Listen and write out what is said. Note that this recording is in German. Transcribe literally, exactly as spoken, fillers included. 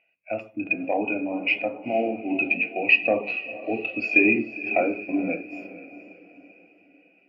Erst mit dem Bau der neuen Stadtmauer wurde die Vorstadt Outrezey Teil von Metz.